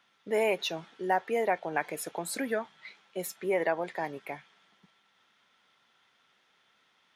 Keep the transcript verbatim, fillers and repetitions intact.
De hecho, la piedra con la que se construyó es piedra volcánica.